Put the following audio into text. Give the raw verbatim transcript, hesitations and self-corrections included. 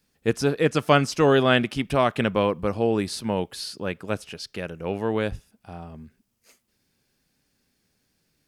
It's a it's a fun storyline to keep talking about, but holy smokes, like, let's just get it over with. Um,